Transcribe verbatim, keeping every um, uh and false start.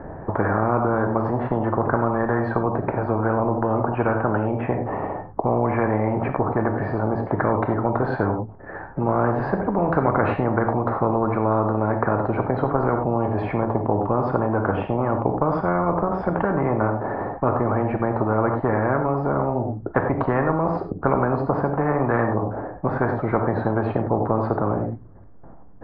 Tá errada, mas enfim, de qualquer maneira isso eu vou ter que resolver lá no banco diretamente com o gerente, porque ele precisa me explicar o que aconteceu. Mas é sempre bom ter uma caixinha, bem como tu falou, de lado, né, cara? Tu já pensou fazer algum investimento em poupança além da caixinha? A poupança, ela tá sempre ali, né? Ela tem o rendimento dela que é, mas é, um, é pequeno, mas pelo menos tá sempre rendendo. Não sei se tu já pensou em investir em poupança também.